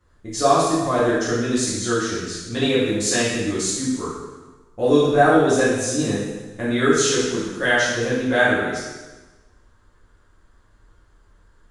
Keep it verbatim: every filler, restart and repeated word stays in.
Exhausted by their tremendous exertions, many of them sank into a stupor. Although the battle was at its zenith, and the earth shook with the crash of the heavy batteries,